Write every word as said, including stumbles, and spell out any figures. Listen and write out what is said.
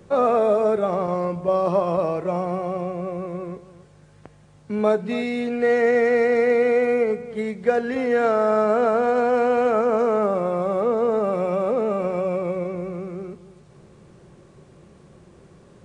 मदीने की गलियां